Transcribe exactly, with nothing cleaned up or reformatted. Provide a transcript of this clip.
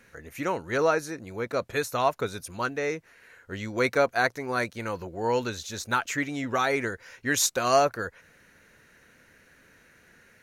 And if you don't realize it and you wake up pissed off because it's Monday, or you wake up acting like, you know, the world is just not treating you right, or you're stuck, or